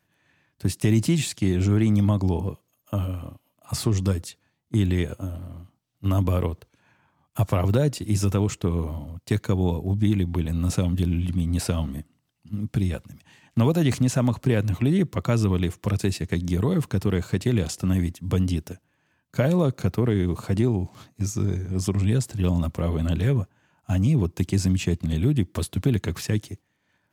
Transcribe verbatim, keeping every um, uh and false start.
То есть, теоретически жюри не могло э, осуждать или, э, наоборот, оправдать из-за того, что те, кого убили, были на самом деле людьми не самыми приятными. Но вот этих не самых приятных людей показывали в процессе как героев, которые хотели остановить бандита Кайла, который ходил из, из ружья, стрелял направо и налево. Они, вот такие замечательные люди, поступили как всякий